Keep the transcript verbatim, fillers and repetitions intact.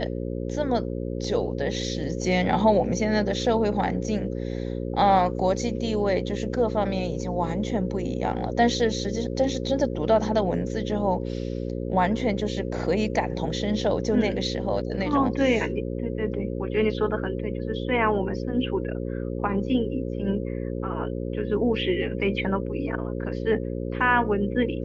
这么久的时间，然后我们现在的社会环境呃，国际地位就是各方面已经完全不一样了，但是实际但是真的读到他的文字之后，完全就是可以感同身受，就那个时候的那种、嗯哦、对呀、啊，你对对对，我觉得你说的很对，就是虽然我们身处的环境已经呃，就是物是人非全都不一样了，可是他文字里